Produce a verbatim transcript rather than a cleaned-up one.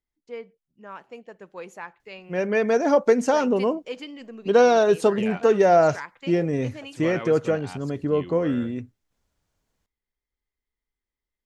did not think that the voice acting me, me, me deja pensando, like, ¿no? It didn't do the movie. Mira, el sobrinito ya tiene siete, ocho años, si no me equivoco, y